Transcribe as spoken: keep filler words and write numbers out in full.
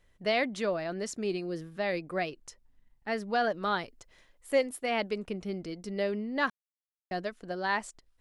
Their joy on this meeting was very great, as well it might, since they had been contented to know nothing of each other for the last